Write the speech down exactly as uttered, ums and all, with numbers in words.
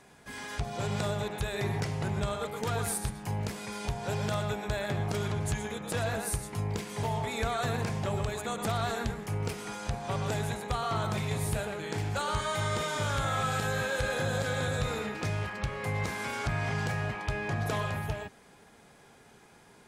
Another day, another quest, another man put to the test. Fall behind, no waste no time. Our place is by the assembly line. Don't fall.